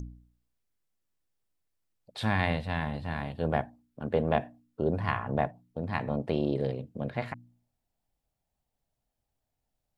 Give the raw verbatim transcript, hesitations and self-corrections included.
ใช่ใช่ใช่คือแบบมันเป็นแบบพื้นฐานแบบพื้นฐานดนตรีเลยเหมือนคล้าย